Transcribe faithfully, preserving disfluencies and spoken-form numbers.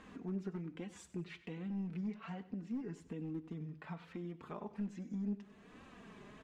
unseren Gästen stellen. Wie halten Sie es denn mit dem Kaffee? Brauchen Sie ihn